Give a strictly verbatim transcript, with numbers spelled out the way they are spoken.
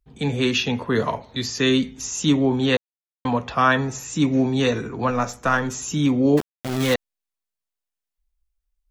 in Haitian Creole. You say si wo miel. One more time, si wo miel. One last time, si wo miel.